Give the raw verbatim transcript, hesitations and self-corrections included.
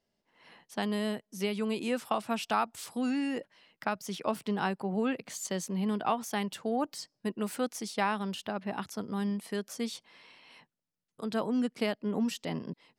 Seine sehr junge Ehefrau verstarb früh, gab sich oft in Alkoholexzessen hin und auch sein Tod, mit nur vierzig Jahren starb er achtzehnhundertneunundvierzig, unter ungeklärten Umständen.